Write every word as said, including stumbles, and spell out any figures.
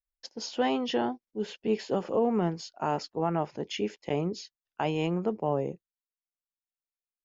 "Who is the stranger who speaks of omens?" asked one of the chieftains, eyeing the boy.